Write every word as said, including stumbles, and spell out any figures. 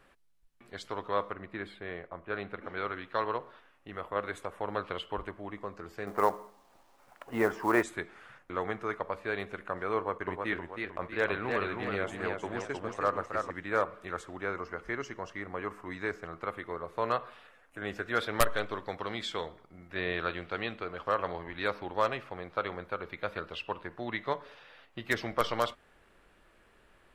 Esto lo que va a permitir es eh, ampliar el intercambiador de Vicálvaro y mejorar de esta forma el transporte público entre el centro y el sureste. El aumento de capacidad del intercambiador va a permitir ampliar el número de líneas de autobuses, mejorar la accesibilidad y la seguridad de los viajeros y conseguir mayor fluidez en el tráfico de la zona. La iniciativa se enmarca dentro del compromiso del Ayuntamiento de mejorar la movilidad urbana y fomentar y aumentar la eficacia del transporte público, y que es un paso más